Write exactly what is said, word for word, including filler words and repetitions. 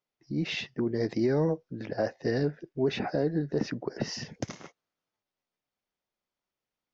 Yecced unadi d leɛtab wacḥal d aseggas.